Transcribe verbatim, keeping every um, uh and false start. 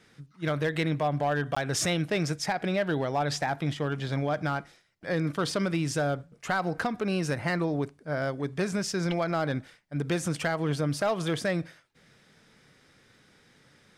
you know, they're getting bombarded by the same things that's happening everywhere, a lot of staffing shortages and whatnot. And for some of these uh, travel companies that handle with uh, with businesses and whatnot, and, and the business travelers themselves, they're saying,